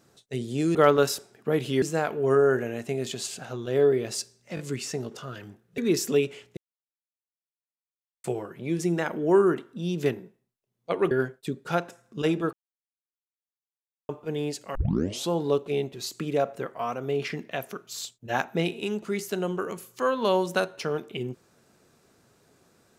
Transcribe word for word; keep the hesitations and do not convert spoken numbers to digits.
They use, regardless, right here is that word, and I think it's just hilarious every single time. Previously, for using that word even, but to cut labor, companies are also looking to speed up their automation efforts. That may increase the number of furloughs that turn in.